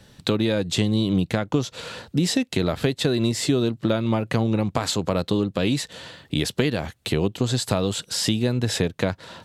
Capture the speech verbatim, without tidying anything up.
Victoria Jenny Mikakos dice que la fecha de inicio del plan marca un gran paso para todo el país y espera que otros estados sigan de cerca